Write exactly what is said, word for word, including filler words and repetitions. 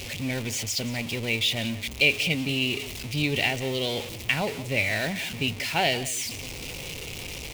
nervous system regulation, it can be viewed as a little out there because